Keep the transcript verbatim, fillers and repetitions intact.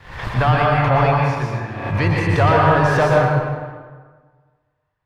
nine points, and Vince Dunn has seven.